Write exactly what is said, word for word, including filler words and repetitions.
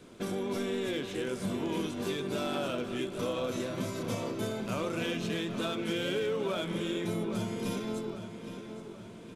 Foi Jesus te dá a vitória, não rejeita meu amigo.